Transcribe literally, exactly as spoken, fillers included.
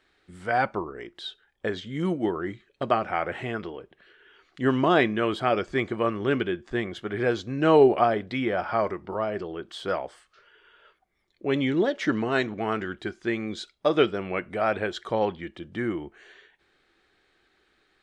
evaporates as you worry about how to handle it. Your mind knows how to think of unlimited things, but it has no idea how to bridle itself. When you let your mind wander to things other than what God has called you to do,